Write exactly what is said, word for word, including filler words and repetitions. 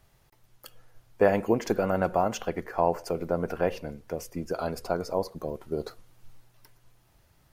Wer ein Grundstück an einer Bahnstrecke kauft, sollte damit rechnen, dass diese eines Tages ausgebaut wird.